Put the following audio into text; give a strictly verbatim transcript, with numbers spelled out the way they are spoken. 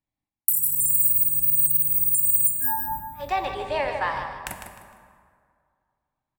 Identity verified.